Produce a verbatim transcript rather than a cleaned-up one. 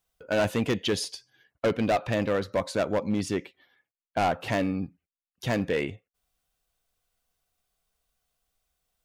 I think it just opened up Pandora's box about what music uh, can can be.